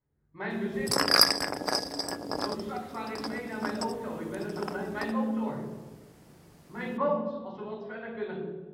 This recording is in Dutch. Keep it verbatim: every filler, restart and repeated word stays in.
Mijn bezit. Oh, straks ga ik mee naar mijn auto. Ik ben er zo blij. Mijn motor. Mijn boot, als we wat verder kunnen.